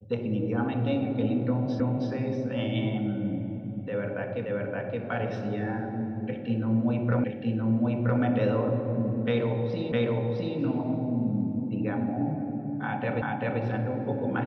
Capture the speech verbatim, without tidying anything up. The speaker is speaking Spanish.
Definitivamente en aquel entonces, em, de verdad que, de verdad que parecía un destino muy, pro- destino muy prometedor, mm, pero sí, pero sí, no, mm, digamos, aterri- aterrizando un poco más